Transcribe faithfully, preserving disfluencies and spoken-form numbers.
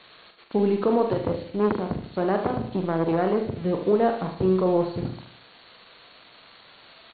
Publicó motetes, misas, sonatas y madrigales de una a cinco voces.